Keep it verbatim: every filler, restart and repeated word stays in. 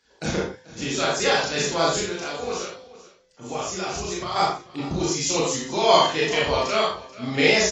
Tu s'attires, laisse-toi Dieu de ta bouche. Voici la chose séparable. Une position du corps qui est très importante, mais